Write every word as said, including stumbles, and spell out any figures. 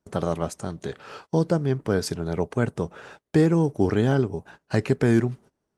tardar bastante. O también puedes ir a un aeropuerto. Pero ocurre algo, hay que pedir un